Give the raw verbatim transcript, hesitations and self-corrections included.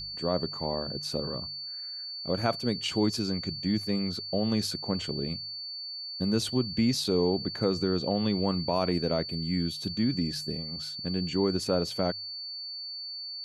drive a car, et cetera. I would have to make choices and could do things only sequentially. And this would be so because there is only one body that I can use to do these things and enjoy the satisfaction